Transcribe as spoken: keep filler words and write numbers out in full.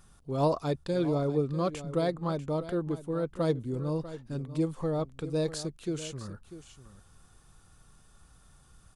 Well, I tell you, I will not drag my daughter before a tribunal and give her up to the executioner.